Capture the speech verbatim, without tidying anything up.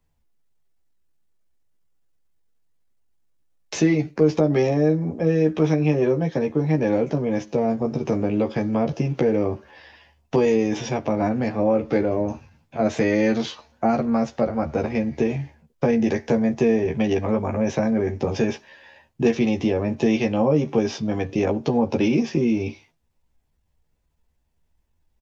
Sí, pues también, eh, pues a ingenieros mecánicos en general también estaban contratando en Lockheed Martin, pero pues, o sea, pagan mejor, pero hacer armas para matar gente, o sea, indirectamente me llenó la mano de sangre, entonces definitivamente dije no y pues me metí a automotriz y